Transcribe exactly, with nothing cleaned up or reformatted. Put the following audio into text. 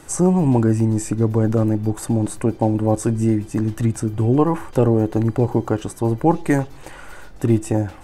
Цену в магазине Сигабай данный бокс-монт стоит, по-моему, двадцать девять или тридцать долларов. Второе — это неплохое качество сборки. Третье